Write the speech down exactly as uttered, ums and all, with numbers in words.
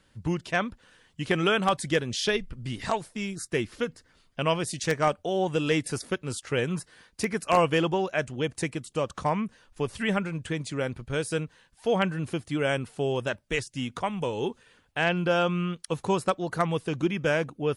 Bootcamp. You can learn how to get in shape, be healthy, stay fit, and obviously check out all the latest fitness trends. Tickets are available at web tickets dot com for three hundred twenty rand per person, four hundred fifty rand for that bestie combo. And, um, of course, that will come with a goodie bag with